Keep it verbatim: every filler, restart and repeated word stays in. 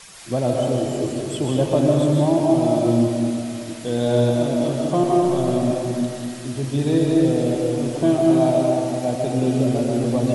Voilà, sur, sur l'épanouissement, euh, euh, un frein, euh, je dirais, euh, un frein à la, à la technologie, à la